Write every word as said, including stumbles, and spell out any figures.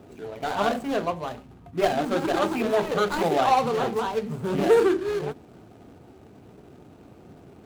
You're like, I, I want to see their love life. Yeah, that's what I want to see more personal life. All the love lives. Yeah.